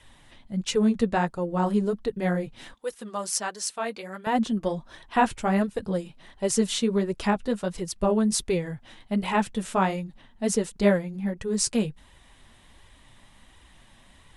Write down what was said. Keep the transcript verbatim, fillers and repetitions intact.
and chewing tobacco while he looked at Mary with the most satisfied air imaginable, half triumphantly, as if she were the captive of his bow and spear, and half defying, as if daring her to escape.